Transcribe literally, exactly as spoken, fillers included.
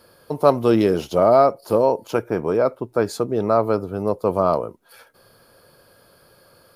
on tam dojeżdża, to czekaj, bo ja tutaj sobie nawet wynotowałem.